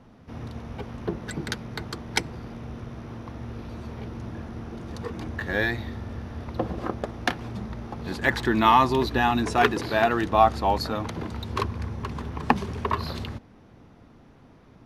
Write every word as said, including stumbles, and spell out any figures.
Okay. There's extra nozzles down inside this battery box also.